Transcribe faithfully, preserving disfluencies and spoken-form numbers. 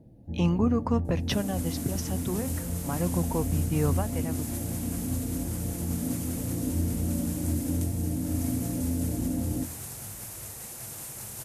Inguruko pertsona desplazatuek Marokoko bideo bat erakusten dute.